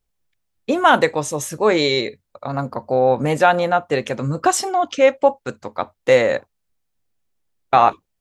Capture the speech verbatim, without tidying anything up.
今でこそすごい、あなんかこうメジャーになってるけど、昔の K-ポップ とかって、